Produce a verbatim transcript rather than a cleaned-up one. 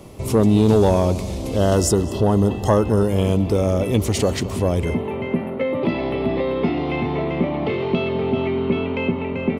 from Unilog as their deployment partner and uh, infrastructure provider.